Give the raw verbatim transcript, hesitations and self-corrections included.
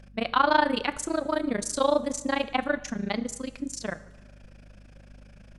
May Allah, the Excellent One, your soul this night ever tremendously conserve.